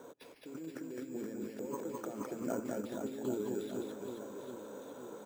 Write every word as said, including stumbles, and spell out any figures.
Students living within the four-foot confines outside schools